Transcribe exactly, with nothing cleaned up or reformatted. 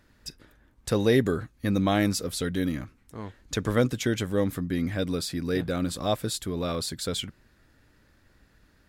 to labor in the mines of Sardinia. Oh. To prevent the Church of Rome from being headless, he laid yeah. down his office to allow a successor to